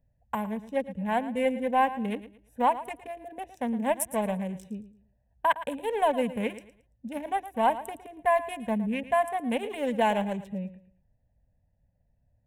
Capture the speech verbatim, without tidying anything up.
आवश्यक ध्यान देल जेबाक लेल स्वास्थ्य केंद्र में संघर्ष कऽ रहल छी आ एहन लगैत अछि जे हमर स्वास्थ्य चिंता के गंभीरता से नहीं लेल जा रहल छैक।